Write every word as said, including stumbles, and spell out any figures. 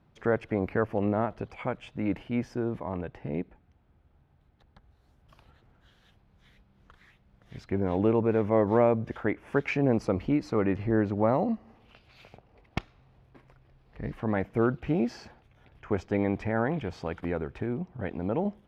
Stretch, being careful not to touch the adhesive on the tape. Just giving a little bit of a rub to create friction and some heat so it adheres well. Okay, for my third piece, twisting and tearing just like the other two, right in the middle.